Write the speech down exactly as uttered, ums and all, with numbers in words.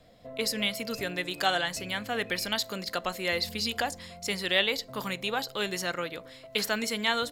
Es una institución dedicada a la enseñanza de personas con discapacidades físicas, sensoriales, cognitivas o del desarrollo. Están diseñados